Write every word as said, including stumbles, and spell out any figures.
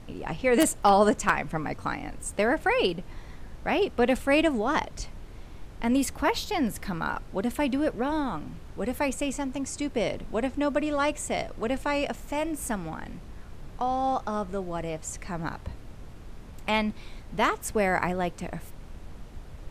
I hear this all the time from my clients. They're afraid, right? But afraid of what? And these questions come up. What if I do it wrong? What if I say something stupid? What if nobody likes it? What if I offend someone? All of the what ifs come up. And that's where I like to